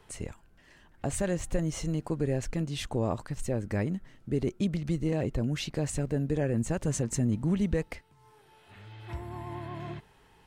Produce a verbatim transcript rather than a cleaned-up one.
hartzea. Azalezten izeneko bere azken diskoa aurkezteaz gain, bere ibilbidea eta musika zer den berarentzat azaltzen digu Libek.